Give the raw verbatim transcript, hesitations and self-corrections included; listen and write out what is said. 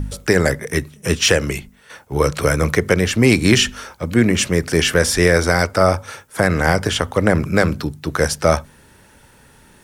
Tényleg egy, egy semmi volt tulajdonképpen, és mégis a bűnismétlés veszélye ezáltal fennállt, és akkor nem, nem tudtuk ezt a